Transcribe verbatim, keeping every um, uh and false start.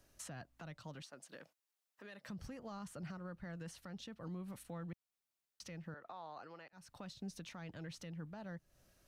set that I called her sensitive. I'm at a complete loss on how to repair this friendship or move it forward because I don't understand her at all. And when I ask questions to try and understand her better,